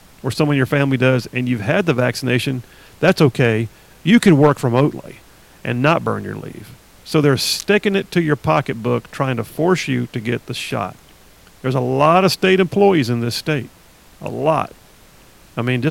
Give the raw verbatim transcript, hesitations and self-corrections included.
or someone in your family does, and you've had the vaccination, that's okay. You can work remotely and not burn your leave. So they're sticking it to your pocketbook, trying to force you to get the shot. There's a lot of state employees in this state. A lot. I mean,